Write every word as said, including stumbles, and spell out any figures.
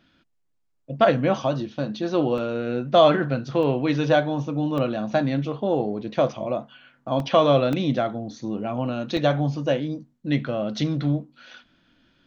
倒也没有好几份。其实我到日本之后，为这家公司工作了两三年之后，我就跳槽了，然后跳到了另一家公司。然后呢，这家公司在英那个京都。